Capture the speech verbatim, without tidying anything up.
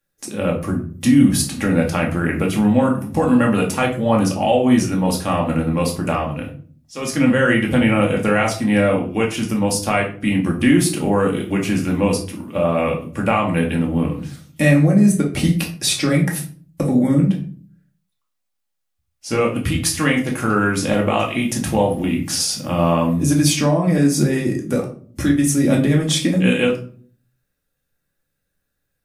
uh, produced during that time period. But it's more important to remember that type one is always the most common and the most predominant. So it's going to vary depending on if they're asking you which is the most type being produced or which is the most uh, predominant in the wound. And when is the peak strength of a wound? So the peak strength occurs at about eight to twelve weeks. Um, is it as strong as a the previously undamaged skin? It, it,